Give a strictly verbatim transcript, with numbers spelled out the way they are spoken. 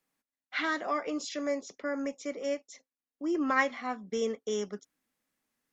Had our instruments permitted it, we might have been able to